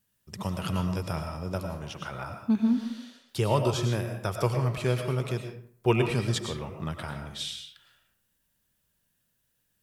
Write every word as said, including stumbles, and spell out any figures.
δικών τα γνώμη δεν τα, δεν τα γνωρίζω καλά. Mm-hmm. Και όντως είναι ταυτόχρονα πιο εύκολο και πολύ πιο δύσκολο να κάνεις